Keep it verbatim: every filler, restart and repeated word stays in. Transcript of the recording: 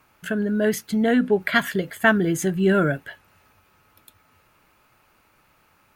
From the most noble Catholic families of Europe.